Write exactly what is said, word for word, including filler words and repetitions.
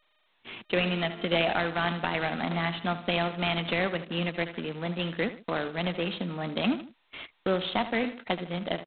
Joining us today are Ron Byram, a National Sales Manager with University Lending Group for Renovation Lending, Will Shepard, President of